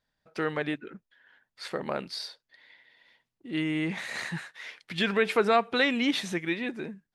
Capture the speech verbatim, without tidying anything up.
turma ali do- dos formandos. E pediram pra gente fazer uma playlist, você acredita?